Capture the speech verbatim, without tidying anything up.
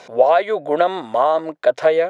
वायुगुणं मां कथय।